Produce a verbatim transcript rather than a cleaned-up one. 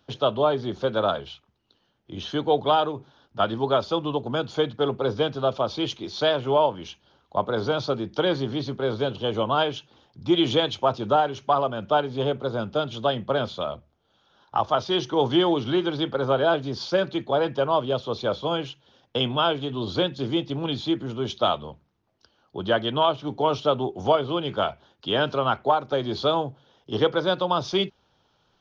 estaduais e federais. Isso ficou claro na divulgação do documento feito pelo presidente da FACISC, Sérgio Alves, com a presença de treze vice-presidentes regionais, dirigentes partidários, parlamentares e representantes da imprensa. A FACISC ouviu os líderes empresariais de cento e quarenta e nove associações em mais de duzentos e vinte municípios do estado. O diagnóstico consta do Voz Única, que entra na quarta edição e representa uma síntese